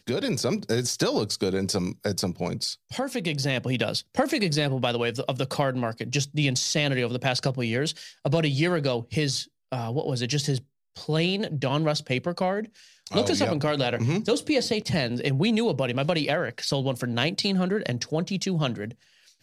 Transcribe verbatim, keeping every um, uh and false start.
good in some, it still looks good in some, at some points. Perfect example. He does. Perfect example, by the way, of the, of the card market, just the insanity over the past couple of years. About a year ago, his, uh, what was it? Just his plain Donruss paper card. Look oh, this yep. up on Card Ladder. Mm-hmm. Those P S A tens, and we knew a buddy, my buddy Eric sold one for nineteen hundred dollars and twenty-two hundred dollars.